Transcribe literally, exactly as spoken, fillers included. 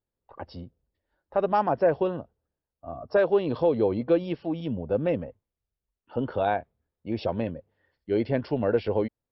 打击。他的妈妈再婚了啊，再婚以后有一个异父异母的妹妹，很可爱，一个小妹妹。有一天出门的时候